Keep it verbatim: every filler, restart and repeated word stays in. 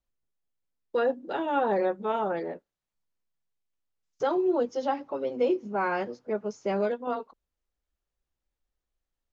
Foi, bora, bora. São muitos, eu já recomendei vários para você. Agora eu vou